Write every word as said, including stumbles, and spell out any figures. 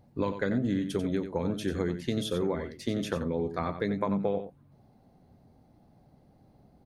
落緊雨仲要趕住去天水圍天祥路打乒乓波